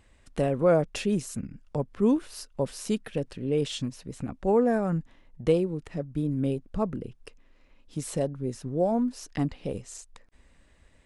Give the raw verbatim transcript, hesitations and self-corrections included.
there were treason or proofs of secret relations with Napoleon, they would have been made public, he said with warmth and haste.